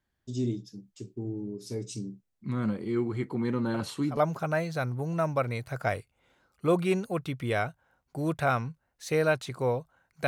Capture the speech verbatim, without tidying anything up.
direito, tipo, certinho. Mano, eu recomendo na sua खालामखानाय जानबुं नम्बरनि थाखाय लग इन अ टि पि आ गु थाम से लाथिख'